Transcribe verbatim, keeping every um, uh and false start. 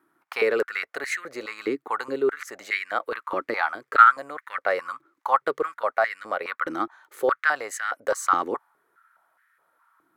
കേരളത്തിലെ തൃശ്ശൂർ ജില്ലയിലെ കൊടുങ്ങല്ലൂരിൽ സ്ഥിതി ചെയ്യുന്ന ഒരു കോട്ടയാണ് ക്രാങ്ങന്നൂർ കോട്ട എന്നും കോട്ടപ്പുറം കോട്ട എന്നും അറിയപ്പെടുന്ന ഫോർട്ടാലേസ ദ സാവോട്ട്.